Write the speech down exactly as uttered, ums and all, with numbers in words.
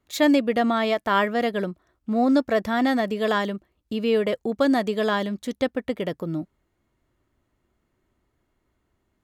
ക്ഷനിബിഡമായ താഴ്വരകളും മൂന്നു പ്രധാന നദികളാലും ഇവയുടെ ഉപനദികളാലും ചുറ്റപ്പെട്ടു കിടക്കുന്നു